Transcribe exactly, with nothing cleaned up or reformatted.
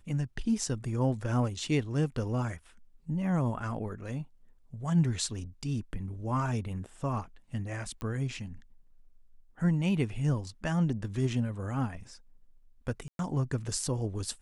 In the peace of the old valley she had lived a life, narrow outwardly, wondrously deep and wide in thought and aspiration. Her native hills bounded the vision of her eyes, but the outlook of the soul was